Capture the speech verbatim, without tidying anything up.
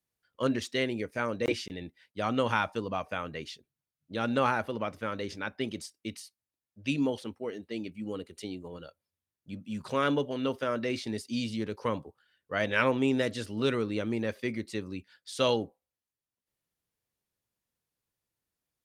understanding your foundation. And y'all know how I feel about foundation. Y'all know how I feel about the foundation. I think it's it's the most important thing if you want to continue going up. You you climb up on no foundation, it's easier to crumble, right? And I don't mean that just literally, I mean that figuratively. So